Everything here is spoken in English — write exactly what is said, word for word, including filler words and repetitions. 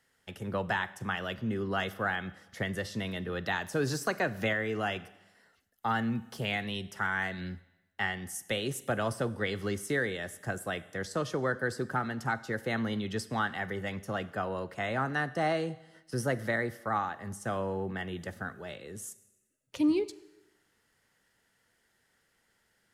I can go back to my like new life where I'm transitioning into a dad. So it was just like a very like uncanny time and space, but also gravely serious, because like there's social workers who come and talk to your family and you just want everything to like go okay on that day. So it's like very fraught in so many different ways. Can you